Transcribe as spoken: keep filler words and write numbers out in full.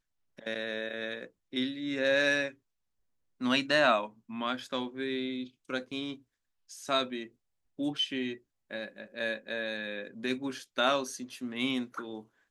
É, ele é, não é ideal, mas talvez para quem sabe, curte é, é, é, é, degustar o sentimento,